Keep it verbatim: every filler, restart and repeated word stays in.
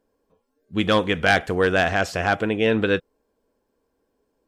we don't get back to where that has to happen again. But it,